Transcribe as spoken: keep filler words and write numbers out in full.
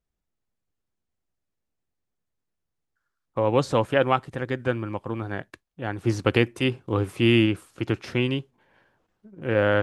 هو بص، هو في انواع كتيره جدا من المكرونه هناك، يعني في سباجيتي وفي فيتوتشيني،